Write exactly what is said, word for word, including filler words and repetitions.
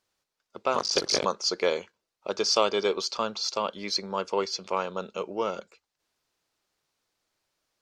About six okay. months ago, I decided it was time to start using my voice environment at work.